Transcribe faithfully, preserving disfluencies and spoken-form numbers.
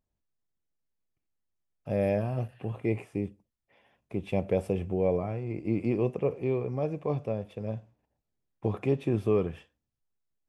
É, porque que, se, que tinha peças boas lá e, e, e outra, e o mais importante, né? Por que tesouras?